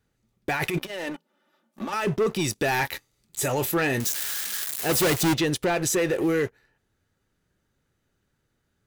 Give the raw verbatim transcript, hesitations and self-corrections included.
Back again. MyBookie's back. Tell a friend. That's right, T-Gens. Proud to say that we're